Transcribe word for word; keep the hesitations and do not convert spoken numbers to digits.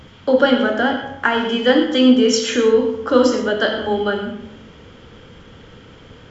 open inverted, I didn't think this through, close inverted moment.